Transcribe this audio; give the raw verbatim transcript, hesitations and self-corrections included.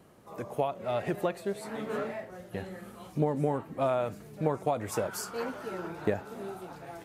The quad, uh, hip flexors? Yeah. More, more, uh, more quadriceps. Thank you. Yeah.